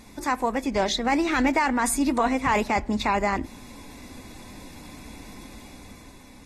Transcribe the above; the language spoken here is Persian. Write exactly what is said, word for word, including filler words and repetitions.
متفاوتی داشت ولی همه در مسیری واحد حرکت می‌کردند.